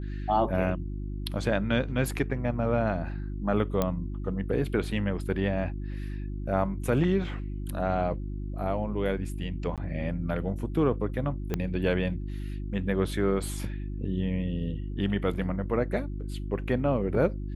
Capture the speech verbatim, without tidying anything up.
Ah, okay. Uh, o sea, no, no es que tenga nada malo con, con mi país, pero sí me gustaría um, salir a, a un lugar distinto en algún futuro, ¿por qué no? Teniendo ya bien mis negocios y, y mi patrimonio por acá, pues, ¿por qué no, verdad?